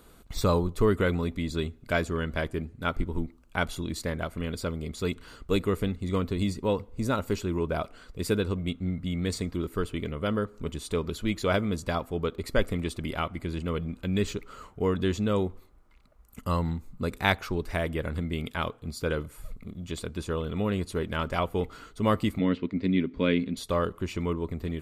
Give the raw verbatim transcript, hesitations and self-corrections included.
So Torrey Craig, Malik Beasley, guys who are impacted, not people who absolutely stand out for me on a seven-game slate. Blake Griffin, he's going to, he's, well, he's not officially ruled out. They said that he'll be, be missing through the first week of November, which is still this week. So I have him as doubtful, but expect him just to be out because there's no initial, or there's no, um, like actual tag yet on him being out instead of just at this early in the morning. It's right now doubtful. So Markieff Morris will continue to play and start. Christian Wood will continue